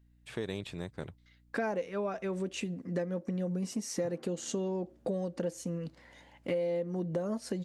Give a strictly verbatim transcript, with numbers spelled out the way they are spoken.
diferente, né, cara? Cara, eu, eu vou te dar minha opinião bem sincera, que eu sou contra, assim, é, mudança